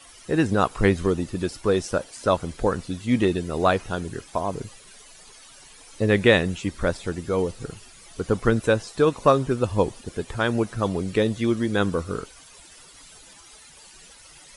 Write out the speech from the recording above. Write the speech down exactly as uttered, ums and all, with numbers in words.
It is not praiseworthy to display such self-importance as you did in the lifetime of your father." And again she pressed her to go with her, but the princess still clung to the hope that the time would come when Genji would remember her.